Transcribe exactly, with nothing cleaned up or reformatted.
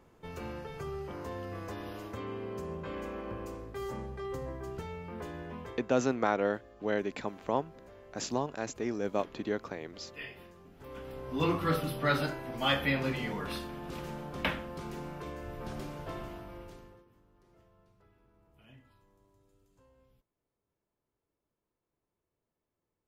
It doesn't matter where they come from, as long as they live up to their claims. Dave, a little Christmas present from my family to yours.